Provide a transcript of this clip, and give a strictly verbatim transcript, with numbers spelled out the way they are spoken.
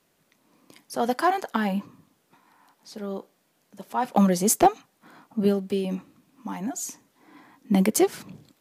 So the current I through the five ohm resistor will be minus, negative,